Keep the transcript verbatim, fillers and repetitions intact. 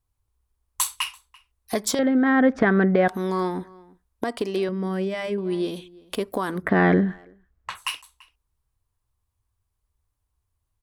Acoli maro camo dek ngo ma kiliyo moo ya i wiye ki kwon kal.